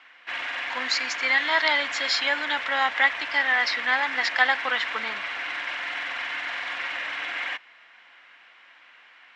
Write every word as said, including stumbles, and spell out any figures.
Consistirà en la realització d'una prova pràctica relacionada amb l'escala corresponent.